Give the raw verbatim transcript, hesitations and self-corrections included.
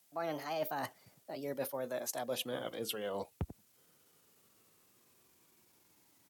born in Haifa a year before the establishment of Israel.